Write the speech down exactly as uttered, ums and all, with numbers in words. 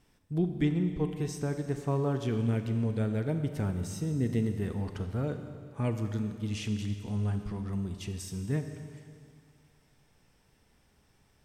Bu benim podcastlerde defalarca önerdiğim modellerden bir tanesi. Nedeni de ortada. Harvard'ın girişimcilik online programı içerisinde